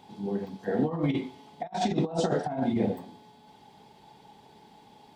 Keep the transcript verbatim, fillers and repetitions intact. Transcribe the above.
Lord in prayer. Lord, we ask you to bless our time together.